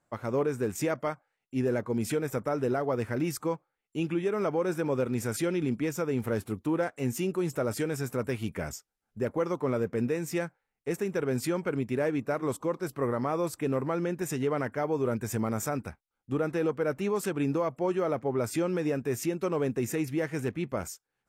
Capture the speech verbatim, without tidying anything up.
trabajadores del CIAPA y de la Comisión Estatal del Agua de Jalisco incluyeron labores de modernización y limpieza de infraestructura en cinco instalaciones estratégicas. De acuerdo con la dependencia, esta intervención permitirá evitar los cortes programados que normalmente se llevan a cabo durante Semana Santa. Durante el operativo se brindó apoyo a la población mediante ciento noventa y seis viajes de pipas,